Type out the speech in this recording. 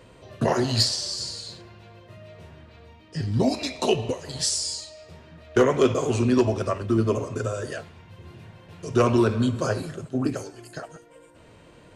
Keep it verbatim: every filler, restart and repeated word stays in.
país, el único país, estoy hablando de Estados Unidos porque también estoy viendo la bandera de allá, estoy hablando de mi país, República Dominicana,